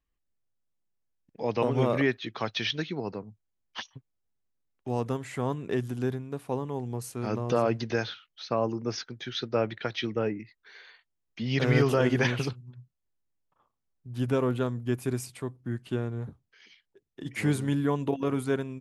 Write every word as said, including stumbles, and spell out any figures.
Adamın ömrü Ama yetiyor. Kaç yaşındaki bu adamın? bu adam şu an ellilerinde falan olması Ha, daha lazım. gider. Sağlığında sıkıntı yoksa daha birkaç yıl daha iyi. Bir yirmi yıl Evet, daha elli gider. yaşında. Gider hocam, getirisi çok büyük yani. iki yüz Vallahi. milyon dolar üzerinde